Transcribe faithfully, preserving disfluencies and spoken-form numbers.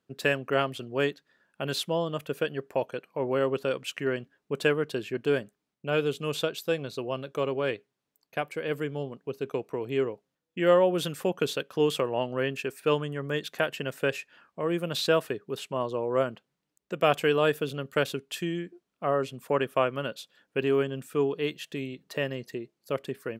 ten grams in weight and is small enough to fit in your pocket or wear without obscuring whatever it is you're doing. Now there's no such thing as the one that got away. Capture every moment with the GoPro Hero. You are always in focus at close or long range if filming your mates catching a fish or even a selfie with smiles all around. The battery life is an impressive two hours and forty-five minutes, videoing in full H D ten eighty thirty frames